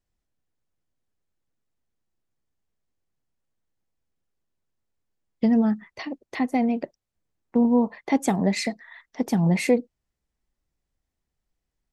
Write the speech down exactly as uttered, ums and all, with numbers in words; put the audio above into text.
真的吗？他他在那个不不，他讲的是他讲的是